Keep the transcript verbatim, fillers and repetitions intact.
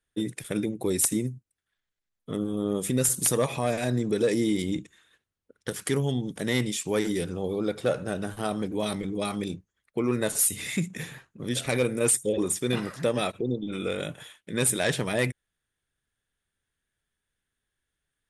تخليهم كويسين. آه، في ناس بصراحة يعني بلاقي تفكيرهم أناني شوية، اللي هو يقول لك لا ده أنا هعمل وأعمل وأعمل كله لنفسي. مفيش حاجة للناس خالص. فين المجتمع؟ فين ال- الناس اللي عايشة معاك؟